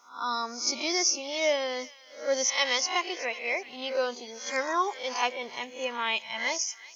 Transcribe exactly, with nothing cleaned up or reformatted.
Um, to do this, you need to, for this M S package right here, you need to go into the terminal and type in npmi ms